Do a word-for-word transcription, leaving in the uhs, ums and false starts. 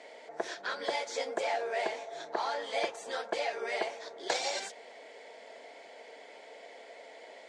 I'm legendary, all legs, no dairy. Legs.